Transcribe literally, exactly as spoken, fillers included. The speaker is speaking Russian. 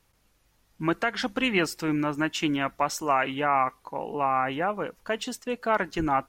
Мы также приветствуем назначение посла Яакко Лааявы в качестве координатора